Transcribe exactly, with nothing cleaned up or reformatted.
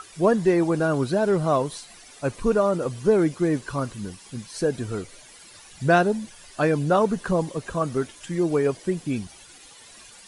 One day when I was at her house, I put on a very grave countenance and said to her, "Madam, I am now become a convert to your way of thinking.